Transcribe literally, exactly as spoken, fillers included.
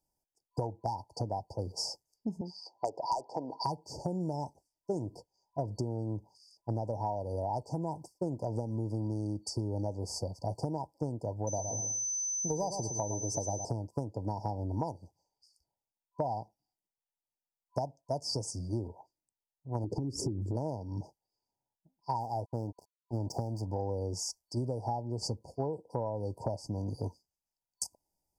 go back to that place. Mm-hmm. Like I can, I cannot think of doing another holiday, or I cannot think of them moving me to another shift. I cannot think of whatever. There's also the part of this, like I can't think of not having the money. But that that's just you. When it comes to them, I, I think the intangible is, do they have your support, or are they questioning you?